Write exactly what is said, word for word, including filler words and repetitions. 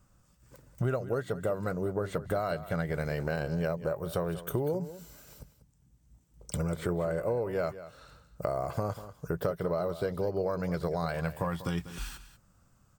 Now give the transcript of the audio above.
We don't worship government, we worship God. Can I get an amen? Yep, that was always cool. I'm not sure why. Oh, yeah. Uh-huh. They're talking about, I was saying global warming is a lie. And, of course, they